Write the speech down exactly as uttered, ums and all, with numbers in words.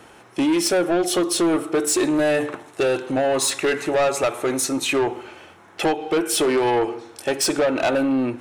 These have all sorts of bits in there that more security wise, like for instance your torque bits or your hexagon Allen